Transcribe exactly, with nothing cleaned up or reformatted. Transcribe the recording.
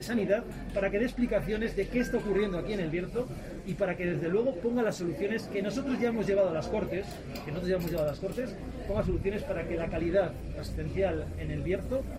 Sanidad para que dé explicaciones de qué está ocurriendo aquí en El Bierzo y para que desde luego ponga las soluciones que nosotros ya hemos llevado a las Cortes, que nosotros ya hemos llevado a las Cortes, ponga soluciones para que la calidad asistencial en El Bierzo